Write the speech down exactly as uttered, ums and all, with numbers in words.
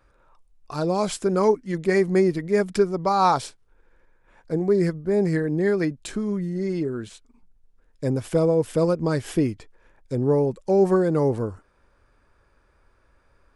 I lost the note you gave me to give to the boss, and we have been here nearly two years." And the fellow fell at my feet and rolled over and over.